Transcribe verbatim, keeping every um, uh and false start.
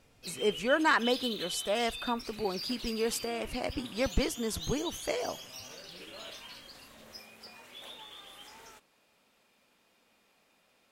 If you're not making your staff comfortable and keeping your staff happy, your business will fail.